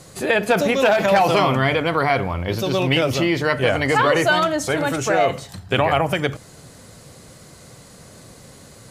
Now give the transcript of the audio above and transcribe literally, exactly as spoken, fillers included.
It's a it's Pizza Hut calzone. calzone, right? I've never had one. Is it's it just meat calzone. and cheese wrapped yeah. up in a good bready thing? Calzone is too much bread. They don't. I don't think they.